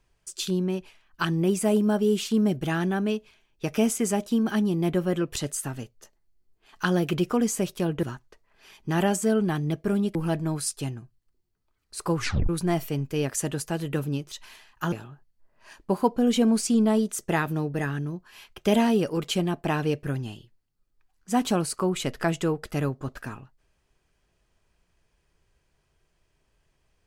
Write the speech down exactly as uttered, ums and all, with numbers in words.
čími a nejzajímavějšími bránami, jaké si zatím ani nedovedl představit. Ale kdykoliv se chtěl dovat, narazil na neproniknutelnou stěnu. Zkoušel různé finty, jak se dostat dovnitř, ale pochopil, že musí najít správnou bránu, která je určena právě pro něj. Začal zkoušet každou, kterou potkal.